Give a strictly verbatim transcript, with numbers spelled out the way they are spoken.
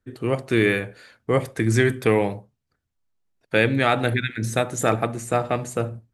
رحت رحت جزيرة تيران. فاهمني، قعدنا كده من الساعة تسعة لحد الساعة خمسة.